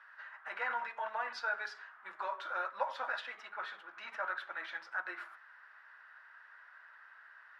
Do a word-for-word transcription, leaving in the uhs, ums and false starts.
Again, on the online service, we've got uh, lots of S J T questions with detailed explanations and a